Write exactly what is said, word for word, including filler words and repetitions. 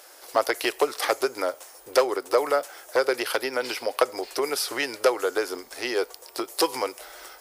معناتها كي قلت حددنا دور الدولة، هذا اللي يخلينا نجم نقدموا بتونس وين الدولة لازم هي تضمن